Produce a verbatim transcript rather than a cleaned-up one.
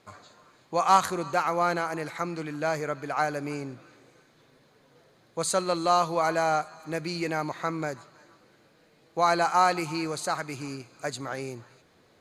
व आखिरु दअवाना अनिल हम्दुलिल्लाहि रब्बिल आलमीन व सल्लल्लाहु अला नबिय्यिना मुहम्मद व अला आलिहि व सहबिहि अजमईन।